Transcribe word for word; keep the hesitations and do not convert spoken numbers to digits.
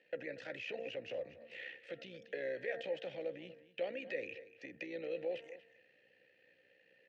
Det bliver en tradition som sådan. Fordi øh, hver torsdag holder vi Dummy Day. Det, det er noget, vores